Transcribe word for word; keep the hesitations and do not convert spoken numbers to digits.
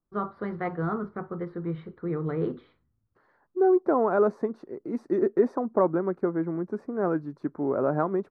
opções veganas para poder substituir o leite? Não, então, ela sente. Esse é um problema que eu vejo muito assim nela, de tipo, ela realmente